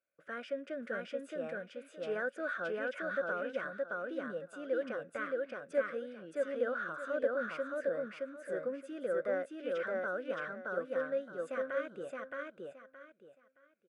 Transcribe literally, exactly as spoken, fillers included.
发生症状之前，只要做好日常的保养，避免肌瘤长大，就可以与肌瘤好好的共生存。子宫肌瘤的日常保养有分为以下八点。